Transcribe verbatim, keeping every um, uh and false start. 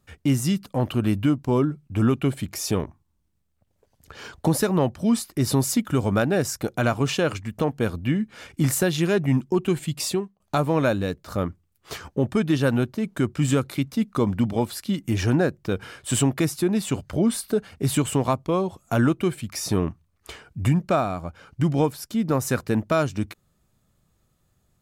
hésite entre les deux pôles de l'autofiction. Concernant Proust et son cycle romanesque à la recherche du temps perdu, il s'agirait d'une autofiction avant la lettre. On peut déjà noter que plusieurs critiques comme Dubrovsky et Genette se sont questionnés sur Proust et sur son rapport à l'autofiction. D'une part, Dubrovsky, dans certaines pages de